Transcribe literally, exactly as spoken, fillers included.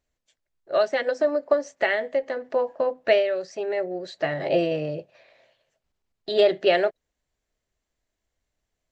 O sea, no soy muy constante tampoco, pero sí me gusta. Eh, y el piano,